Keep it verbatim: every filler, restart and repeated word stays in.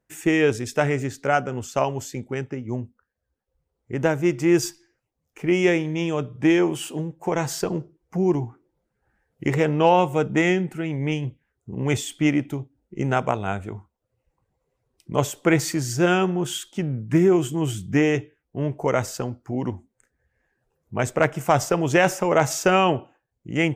fez está registrada no Salmo cinquenta e um. E Davi diz: cria em mim, ó Deus, um coração puro e renova dentro em mim um espírito inabalável. Nós precisamos que Deus nos dê um coração puro. Mas para que façamos essa oração e